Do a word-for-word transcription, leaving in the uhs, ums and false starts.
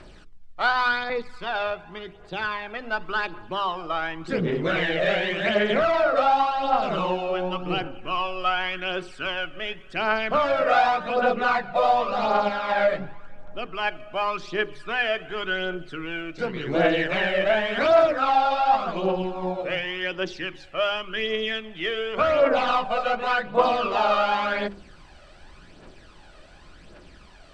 I served me time in the black ball line. Timmy way, hey, hey, hurrah! Oh, in the black ball line, I served me time. Hurrah for the black ball line! The black ball ships, they're good and true. Timmy way, hey, hey, hurrah! Oh, they are the ships for me and you. Hurrah for the black ball line!